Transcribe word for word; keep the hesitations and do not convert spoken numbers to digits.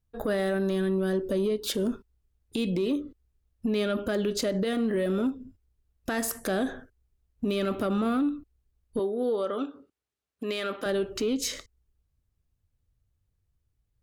Kwero nino nywal pa Yecu, Idi, nino pa luca den remo, Paska, nino pa mon, Owuro, nino pa jotich,